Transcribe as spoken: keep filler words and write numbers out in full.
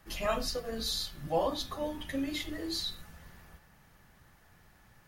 Councillors was called commissioners?